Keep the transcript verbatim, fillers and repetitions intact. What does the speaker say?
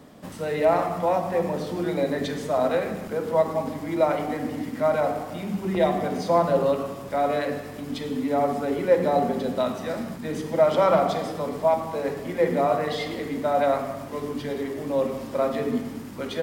să ia toate măsurile necesare pentru a contribui la identificarea timpurie a persoanelor care incendiază ilegal vegetația, descurajarea acestor fapte ilegale și evitarea producerii unor tragedii.